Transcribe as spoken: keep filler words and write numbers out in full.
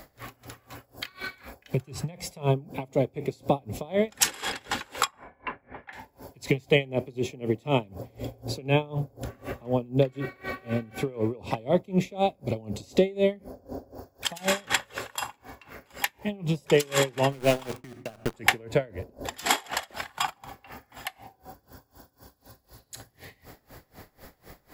But this next time, after I pick a spot and fire it, it's going to stay in that position every time. So now I want to nudge it and throw a real high arcing shot, but I want it to stay there. Fire it. And it'll just stay there as long as I want to shoot that particular target.